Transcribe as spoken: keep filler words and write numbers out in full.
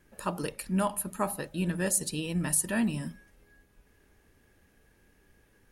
public, not-for-profit university in Macedonia.